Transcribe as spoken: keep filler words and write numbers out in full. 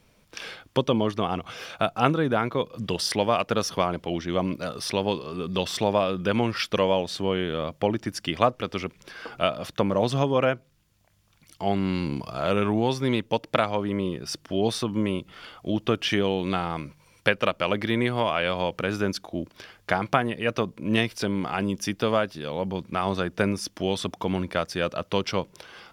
Potom možno áno. Andrej Danko doslova, a teraz schválne používam slovo doslova, demonstroval svoj politický hlad, pretože v tom rozhovore on rôznymi podprahovými spôsobmi útočil na Petra Pellegriniho a jeho prezidentskú kampaň. Ja to nechcem ani citovať, lebo naozaj ten spôsob komunikácie a to, čo